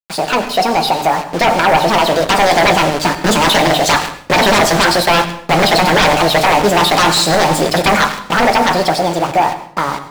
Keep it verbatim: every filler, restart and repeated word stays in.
是看学生的选择，你就拿我学校来举例，大专业就问一下你想你想要去的那个学校。那个学校的情况是说，我们的学生从幼儿园开始学到了，一直到学到十年级，就是中考。然后那个中考就是九十年级两个呃